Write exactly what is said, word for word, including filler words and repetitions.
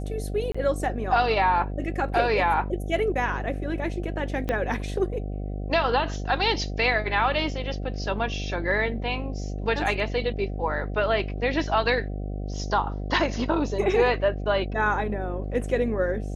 too sweet, it'll set me off. Oh yeah. Like a cupcake. Oh yeah. It's, it's getting bad. I feel like I should get that checked out, actually. No, that's, I mean, it's fair. Nowadays, they just put so much sugar in things, which that's... I guess they did before, but, like, there's just other stuff that goes into it that's, like... Yeah, I know. It's getting worse.